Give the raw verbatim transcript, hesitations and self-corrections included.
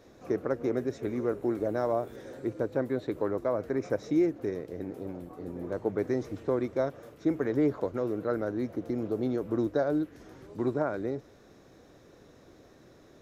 que prácticamente si Liverpool ganaba esta Champions se colocaba tres a siete en, en, en la competencia histórica, siempre lejos, ¿no?, de un Real Madrid que tiene un dominio brutal, brutal, ¿eh?